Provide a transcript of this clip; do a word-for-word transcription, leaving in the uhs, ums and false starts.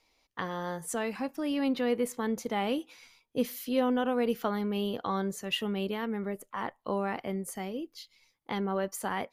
Uh, so hopefully you enjoy this one today. If you're not already following me on social media, remember it's at Aura and Sage, and my website